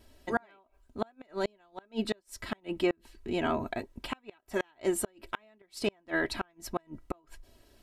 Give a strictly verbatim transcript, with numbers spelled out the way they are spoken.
And right. Now, let me, you know, let me just kind of give, you know, a caveat to that is like, I understand there are times when both